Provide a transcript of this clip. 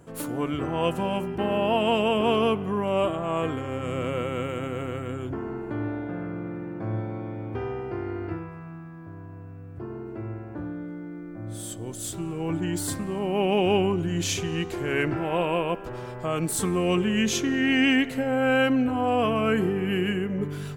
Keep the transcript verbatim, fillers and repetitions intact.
For love of Barbara Allen. So slowly, slowly she came up, and slowly she came nigh him,